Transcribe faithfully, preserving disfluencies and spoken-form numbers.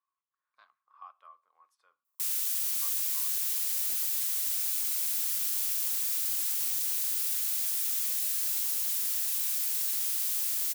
Yeah. A hot dog that wants to fuck the phone.